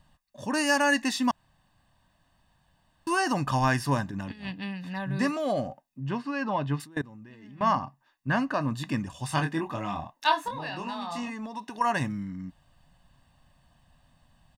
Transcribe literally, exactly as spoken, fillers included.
これやられてしまうジョス・ウェイドンかわいそうやんってなるやん、うんうん、なる。でもジョス・ウェイドンはジョス・ウェイドンで、うん、今なんかの事件で干されてるから、あ、そうやな、どの道戻ってこられへん。